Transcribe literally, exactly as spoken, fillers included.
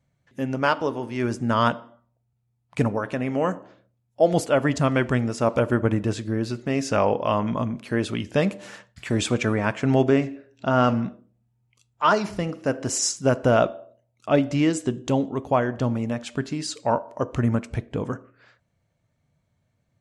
And the map level view is not going to work anymore. Almost every time I bring this up, everybody disagrees with me. So um, I'm curious what you think. I'm curious what your reaction will be. Um, I think that this that the ideas that don't require domain expertise are are pretty much picked over.